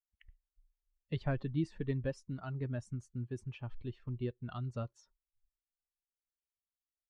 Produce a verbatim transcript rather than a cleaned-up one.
Ich halte dies für den besten, angemessensten, wissenschaftlich fundierten Ansatz.